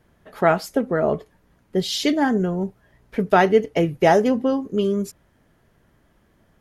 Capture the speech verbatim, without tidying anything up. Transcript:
Across the world, the Shinano provided a valuable means